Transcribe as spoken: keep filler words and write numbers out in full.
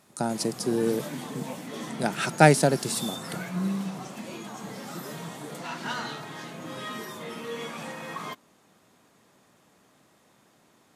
関節が破壊されてしまうと。